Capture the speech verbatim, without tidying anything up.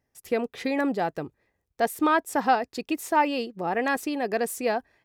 स्वास्थ्यं क्षीणं जातम्, तस्मात् सः चिकित्सायै वाराणसी नगरस्य